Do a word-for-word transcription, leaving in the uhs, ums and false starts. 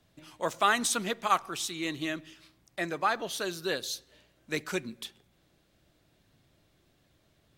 or find some hypocrisy in him. And the Bible says this, they couldn't.